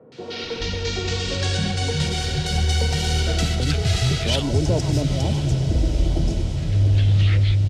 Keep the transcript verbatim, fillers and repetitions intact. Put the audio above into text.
Daumen runter auf hundert Grad.